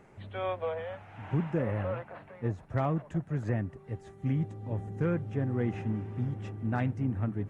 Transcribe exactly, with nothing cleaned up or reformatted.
Buddha Air is proud to present its fleet of third generation Beech nineteen hundred